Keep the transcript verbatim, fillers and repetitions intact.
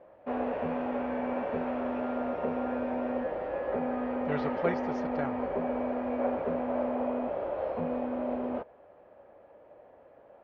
There's a place to sit down.